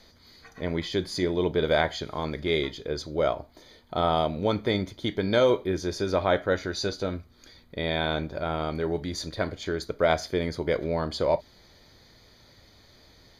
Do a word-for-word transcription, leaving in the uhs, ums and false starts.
and we should see a little bit of action on the gauge as well. Um, one thing to keep in note is this is a high pressure system, and um, there will be some temperatures. The brass fittings will get warm, so I'll